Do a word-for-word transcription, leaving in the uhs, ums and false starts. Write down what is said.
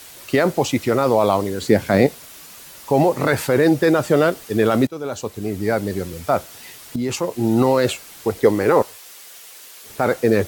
que han posicionado a la Universidad de Jaén como referente nacional en el ámbito de la sostenibilidad medioambiental. Y eso no es cuestión menor. Estar en el